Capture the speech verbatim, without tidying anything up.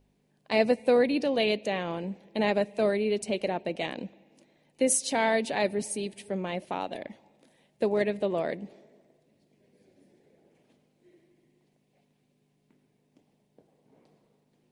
I have authority to lay it down, and I have authority to take it up again. This charge I have received from my Father. The word of the Lord.